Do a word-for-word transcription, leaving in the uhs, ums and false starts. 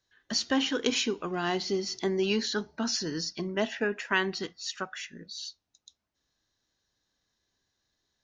A special issue arises in the use of buses in metro transit structures.